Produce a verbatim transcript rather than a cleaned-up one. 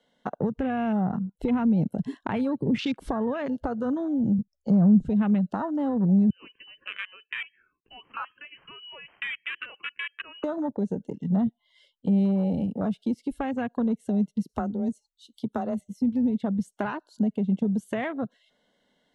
outra ferramenta. Aí o, o Chico falou, ele está dando um, é, um ferramental, né? Um, alguma coisa dele, né? É, eu acho que isso que faz a conexão entre os padrões que parecem simplesmente abstratos, né? Que a gente observa,